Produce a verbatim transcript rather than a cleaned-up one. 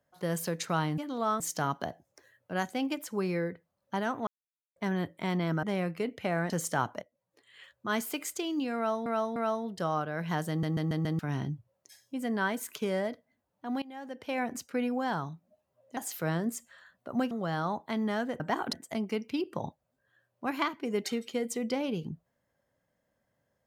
this or try and get along, stop it. But I think it's weird. I don't like it. And, and Emma, they are good parents to stop it. My sixteen-year-old daughter has a friend. He's a nice kid, and we know the parents pretty well. They're best friends, but we know well and know that about it and good people. We're happy the two kids are dating.